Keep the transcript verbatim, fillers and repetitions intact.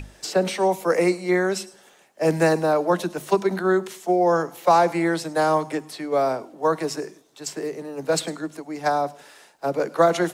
Central for eight years, and then uh, worked at the Flipping Group for five years, and now get to uh, work as a, just in an investment group that we have. Uh, but graduated